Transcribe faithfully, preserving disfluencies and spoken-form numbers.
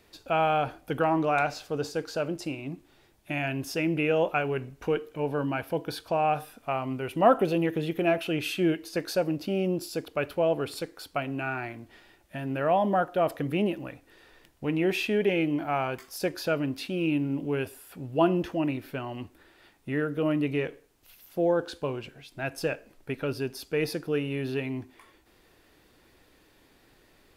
Uh, the ground glass for the six seventeen, and same deal, I would put over my focus cloth. Um, there's markers in here because you can actually shoot six seventeen, six by twelve, or six by nine, and they're all marked off conveniently. When you're shooting uh, six seventeen with one twenty film, you're going to get four exposures. That's it, because it's basically using